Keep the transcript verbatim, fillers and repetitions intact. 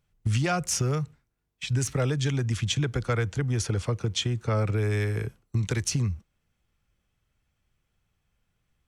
viață și despre alegerile dificile pe care trebuie să le facă cei care întrețin